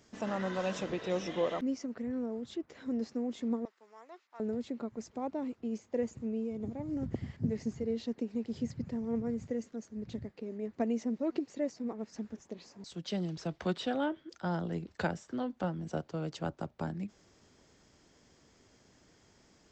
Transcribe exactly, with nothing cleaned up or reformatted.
Se nadam da neće biti još gora. Nisam krenula učiti, odnosno učim malo po malo, ali ne učim kako spada i stresno mi je naravno. Dok sam se riješila tih nekih ispita, malo manje stresno, sad me čeka kemija. Pa nisam velikim stresom, ali sam pod stresom. S učenjem sam počela, ali kasno, pa me zato već vata panik.